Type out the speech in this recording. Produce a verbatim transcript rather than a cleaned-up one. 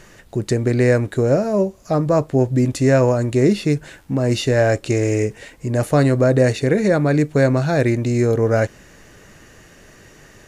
kutembelea mke wao ambapo binti yao angeishi maisha yake. Inafanywa baada ya sherehe ya malipo ya mahari, ndiyo Ruraki.